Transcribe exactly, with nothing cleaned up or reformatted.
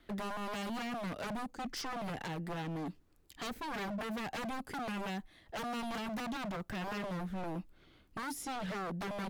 Galala ya nɔ eɖokui trɔm le agea me. Hafi wòagbe va eɖokui me la, emelia ge ɖe ɖɔka la me ʋlu. Nu si he dɔme